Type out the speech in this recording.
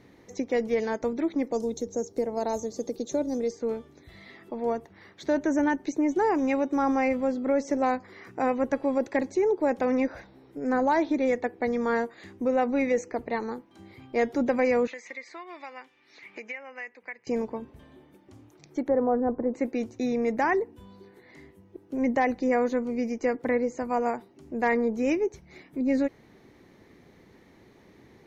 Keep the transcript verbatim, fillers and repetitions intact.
Отдельно, а то вдруг не получится с первого раза, все-таки черным рисую. Вот. Что это за надпись, не знаю. Мне вот мама его сбросила, э, вот такую вот картинку. Это у них на лагере, я так понимаю, была вывеска прямо. И оттуда я уже срисовывала и делала эту картинку. Теперь можно прицепить и медаль. Медальки я уже, вы видите, прорисовала Дани девять внизу.